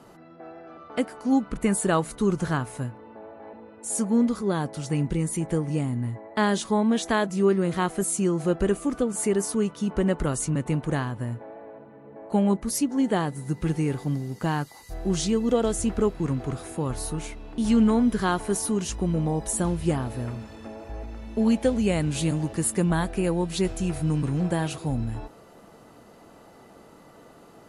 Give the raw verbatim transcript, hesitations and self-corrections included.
A que clube pertencerá o futuro de Rafa? Segundo relatos da imprensa italiana, a AS Roma está de olho em Rafa Silva para fortalecer a sua equipa na próxima temporada. Com a possibilidade de perder Romelu Lukaku, os giallorossi procuram por reforços, e o nome de Rafa surge como uma opção viável. O italiano Gianluca Scamacca é o objetivo número um da AS Roma.